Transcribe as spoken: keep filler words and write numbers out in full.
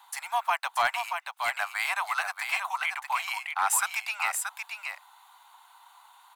cinema பாட்ட பாடி பாட்ட பாட வேற உலகத்தையே உலகிட்டு போய் அசத்திட்டீங்க அசத்திட்டீங்க